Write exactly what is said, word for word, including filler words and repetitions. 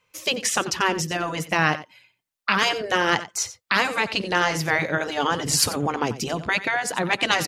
think sometimes, though, is that I'm not, I recognize very early on, and this is sort of one of my deal breakers, I recognize